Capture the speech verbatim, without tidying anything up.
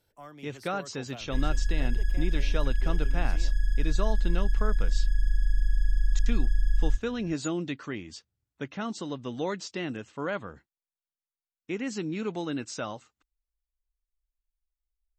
If God says it shall not stand, neither shall it come to pass. It is all to no purpose. two. Fulfilling his own decrees. The counsel of the Lord standeth forever. It is immutable in itself.